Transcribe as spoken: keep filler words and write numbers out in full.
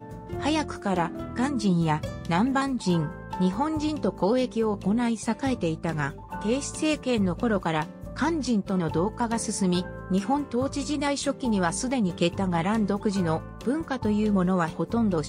早くから漢人や南蛮人、日本人と交易を行い栄えていたが、慶氏政権の頃から漢人との同化が進み、日本統治時代初期にはすでにケタガラン独自の文化というものはほとんど